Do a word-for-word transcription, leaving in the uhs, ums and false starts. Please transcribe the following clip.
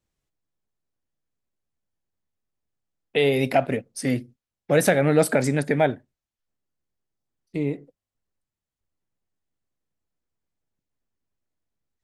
Eh, DiCaprio, sí. Por eso ganó el Oscar, si no estoy mal. Sí,